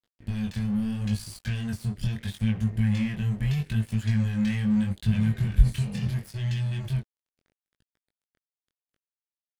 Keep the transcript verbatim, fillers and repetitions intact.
Der World, das ist geil, ist so praktisch, weil du bei jedem Beat einfach jemanden neben dem Tag.